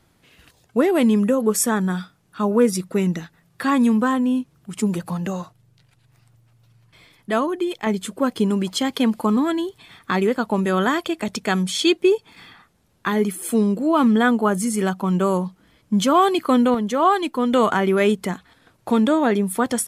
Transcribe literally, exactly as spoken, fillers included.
Wewe ni mdogo sana, hauwezi kwenda. Kaa nyumbani uchunge kondoo. Daudi alichukua kinubi chake mkononi, aliweka kombeo lake katika mshipi, alifungua mlango wa zizi la kondoo. Njooni kondoo, njooni kondoo, aliwaita. Kondoo walimfuata